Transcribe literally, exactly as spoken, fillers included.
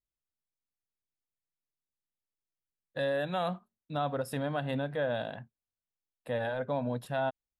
Eh, no, no, pero sí me imagino que, que debe haber como mucha